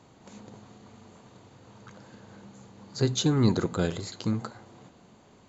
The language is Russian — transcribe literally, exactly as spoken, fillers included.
зачем мне другая лезгинка